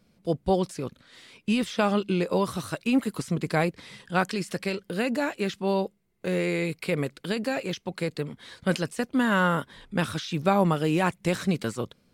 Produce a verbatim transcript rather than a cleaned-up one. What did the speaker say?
פרופורציות. אי אפשר לאורך החיים כקוסמטיקאית רק להסתכל, רגע, יש פה אה, קמת, רגע, יש פה קטם. זאת אומרת, לצאת מה, מהחשיבה או מהראייה הטכנית הזאת.